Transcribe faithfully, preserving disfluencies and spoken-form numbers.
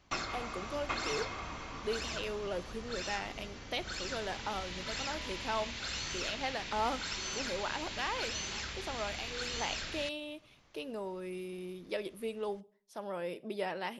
An cũng có kiểu đi theo lời khuyên người ta, An test thử coi là ờ người ta có nói thiệt không, thì An thấy là ờ cũng hiệu quả thật đấy. Cái xong rồi An liên lạc cái cái người giao dịch viên luôn, xong rồi bây giờ là